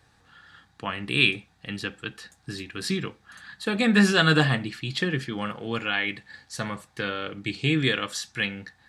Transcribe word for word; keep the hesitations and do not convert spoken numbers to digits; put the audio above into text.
point A ends up with zero, zero. So again, this is another handy feature if you want to override some of the behavior of Spring